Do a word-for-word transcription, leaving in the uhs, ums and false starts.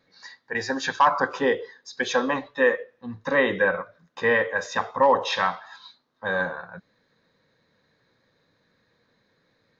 per il semplice fatto che specialmente un trader che eh, si approccia eh,